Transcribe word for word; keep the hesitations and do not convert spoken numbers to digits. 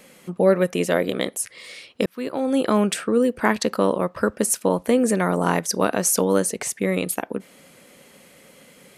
on board with these arguments. If we only own truly practical or purposeful things in our lives, what a soulless experience that would be.